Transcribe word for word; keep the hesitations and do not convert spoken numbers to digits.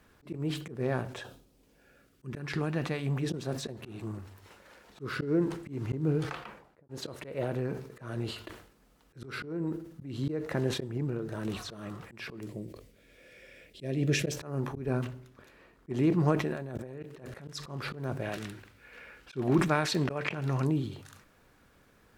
ihm nicht gewährt. Und dann schleudert er ihm diesen Satz entgegen. So schön wie im Himmel kann es auf der Erde gar nicht, so schön wie hier kann es im Himmel gar nicht sein. Entschuldigung. Ja, liebe Schwestern und Brüder, wir leben heute in einer Welt, da kann es kaum schöner werden. So gut war es in Deutschland noch nie.